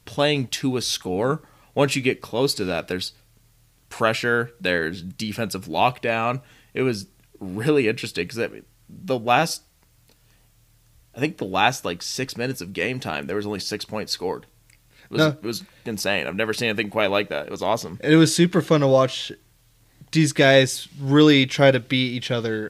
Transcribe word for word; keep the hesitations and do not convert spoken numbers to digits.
playing to a score. Once you get close to that, there's pressure, there's defensive lockdown. It was really interesting because I mean, the last, I think the last like six minutes of game time, there was only six points scored. It was, no. it was insane. I've never seen anything quite like that. It was awesome. It was super fun to watch these guys really try to beat each other